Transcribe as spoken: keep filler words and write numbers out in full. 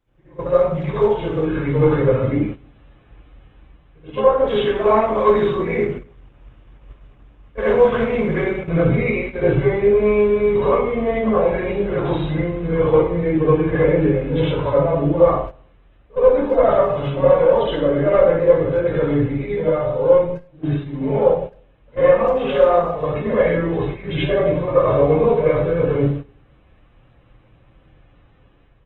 אותן בדיקות שצריך לבדוק לדעתי. בצורה כזו שאלה מאוד יסודית. איך מבחינים בין נביא לבין כל מיני מעניינים וחוסמים וכל מיני דברים כאלה, יש הבחנה ברורה. לא נקודה אחת חשובה מאוד שגלגל להגיע בפרק הרביעי והאחרון לסיומו, ואמרנו שהפרקים האלו עוסקים בשתי המצוות האחרונות והסרט הזה.